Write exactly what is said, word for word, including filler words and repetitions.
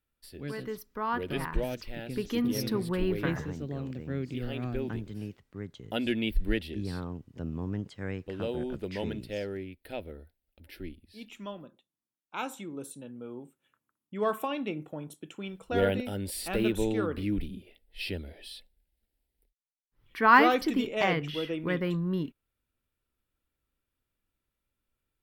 Where this broadcast, where this broadcast begins, begins to waver to along the road behind buildings, underneath bridges, underneath bridges, beyond the momentary below cover the of momentary trees. cover of trees. Each moment, as you listen and move, you are finding points between clarity where an unstable and obscurity. beauty shimmers. Drive, Drive to, to the edge, edge where they meet. Where they meet.